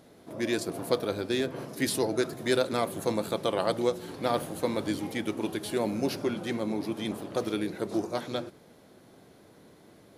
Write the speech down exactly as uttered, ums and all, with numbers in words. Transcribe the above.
كبير ياسر في الفترة هذه، في صعوبات كبيرة، نعرفوا فما خطر عدوى، نعرفوا فما دي زوتي دو بروتكسيون مش كل ديما موجودين في القدر اللي نحبوه احنا.